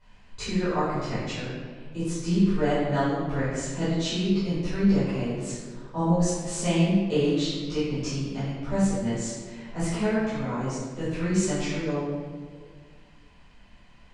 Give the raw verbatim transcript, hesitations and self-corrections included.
Tudor architecture, its deep red melon bricks had achieved in three decades almost the same aged dignity and impressiveness as characterized the three-century-old